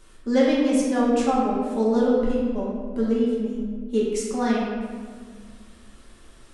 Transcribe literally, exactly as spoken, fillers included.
"Living is no trouble for little people, believe me," he exclaimed.